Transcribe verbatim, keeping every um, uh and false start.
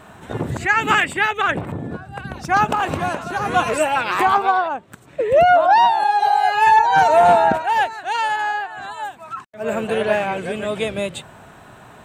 शाबाश शाबाश शाबाश शाबाश शाबाश। अल्हम्दुलिल्लाह आज विन हो गए मैच।